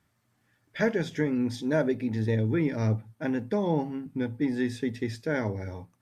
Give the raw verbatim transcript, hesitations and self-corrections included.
Pedestrians navigate their way up and down a busy city stairwell.